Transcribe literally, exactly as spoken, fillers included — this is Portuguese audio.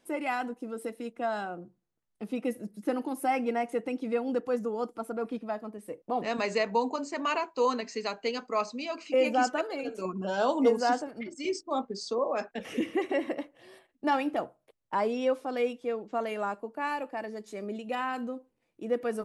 Seriado que você fica, fica, você não consegue, né? Que você tem que ver um depois do outro para saber o que, que vai acontecer. Bom, é, mas é bom quando você maratona, que você já tem a próxima. E eu que fiquei exatamente. Aqui esperando. Não, não exatamente. Se isso com uma pessoa. Não, então. Aí eu falei que eu falei lá com o cara, o cara já tinha me ligado. E depois eu